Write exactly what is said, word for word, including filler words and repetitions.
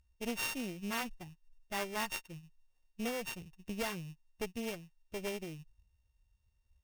It is she, Martha, thy lasting, Millicent, the young, the dear, the radiant.